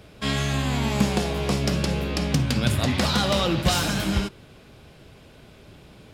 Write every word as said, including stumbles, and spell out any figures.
Me he zampado el pan.